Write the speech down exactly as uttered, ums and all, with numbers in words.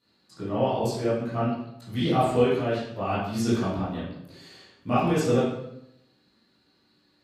genauer auswerten kann, wie erfolgreich war diese Kampagne. Machen wir es